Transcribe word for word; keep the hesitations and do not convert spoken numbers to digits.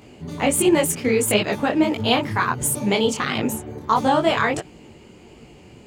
I've seen this crew save equipment and crops many times, although they aren't